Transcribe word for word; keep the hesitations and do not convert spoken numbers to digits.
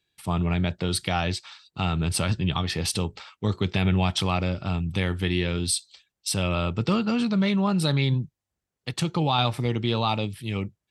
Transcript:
fun when I met those guys. Um, and so I, you know, obviously I still work with them and watch a lot of um, their videos. So, uh, but those, those are the main ones. I mean, it took a while for there to be a lot of, you know,